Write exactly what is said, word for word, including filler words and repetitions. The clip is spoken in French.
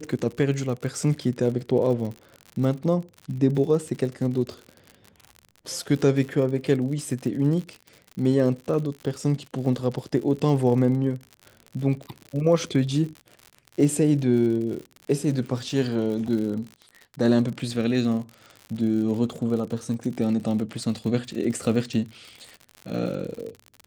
que tu as perdu la personne qui était avec toi avant. Maintenant, Déborah, c'est quelqu'un d'autre. Ce que tu as vécu avec elle, oui, c'était unique, mais il y a un tas d'autres personnes qui pourront te rapporter autant, voire même mieux. Donc, moi, je te dis, essaye de, essaye de partir, euh, de, d'aller un peu plus vers les gens, de retrouver la personne que tu étais en étant un peu plus introverti et extraverti. Euh,